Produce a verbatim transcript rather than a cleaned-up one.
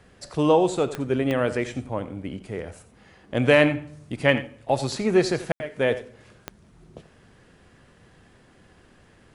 closer to the linearization point in the E K F. And then you can also see this effect that